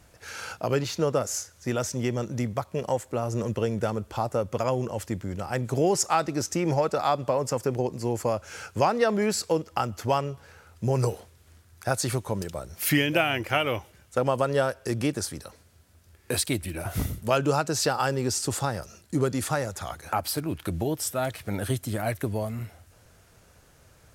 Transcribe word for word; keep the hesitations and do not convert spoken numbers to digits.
Aber nicht nur das. Sie lassen jemanden die Backen aufblasen und bringen damit Pater Braun auf die Bühne. Ein großartiges Team heute Abend bei uns auf dem roten Sofa. Vanja Müß und Antoine Monod. Herzlich willkommen, ihr beiden. Vielen Dank. Hallo. Sag mal, Vanja, geht es wieder? Es geht wieder. Weil du hattest ja einiges zu feiern über die Feiertage. Absolut. Geburtstag. Ich bin richtig alt geworden.